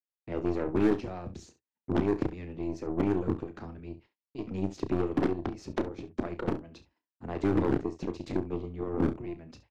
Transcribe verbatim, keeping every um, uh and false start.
You know, these are real jobs, real communities, a real local economy. It needs to be and will be supported by government. And I do hope this thirty-two million euro agreement